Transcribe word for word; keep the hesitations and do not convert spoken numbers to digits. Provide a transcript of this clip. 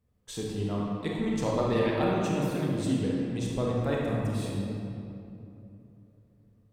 Setina, e cominciò ad avere allucinazioni visive, mi spaventai tantissimo.